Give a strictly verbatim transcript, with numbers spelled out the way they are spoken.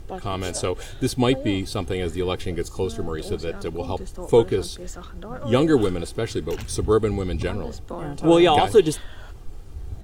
comment. So this might be something as the election gets closer, Marisa, that uh, will help focus younger women especially, but suburban women generally. Well, yeah, also just